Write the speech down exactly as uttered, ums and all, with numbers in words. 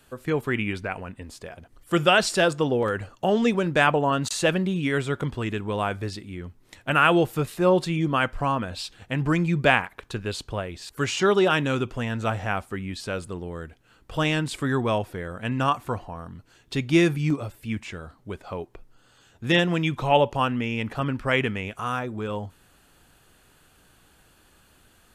or feel free to use that one instead. For thus says the Lord, only when Babylon's seventy years are completed will I visit you, and I will fulfill to you my promise and bring you back to this place. For surely I know the plans I have for you, says the Lord, plans for your welfare and not for harm, to give you a future with hope. Then when you call upon me and come and pray to me, I will